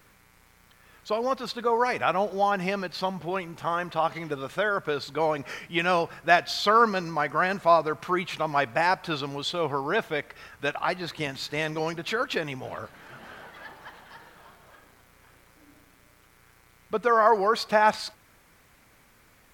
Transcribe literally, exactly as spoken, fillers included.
So I want this to go right. I don't want him at some point in time talking to the therapist going, you know, that sermon my grandfather preached on my baptism was so horrific that I just can't stand going to church anymore. But there are worse tasks